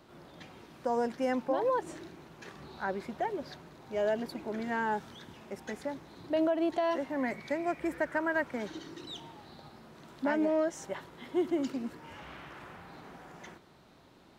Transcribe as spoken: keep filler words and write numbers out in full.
todo el tiempo. Vamos a visitarlos y a darles su comida especial. Ven, gordita. Déjame, tengo aquí esta cámara que... Vamos. Ah, ya. ya.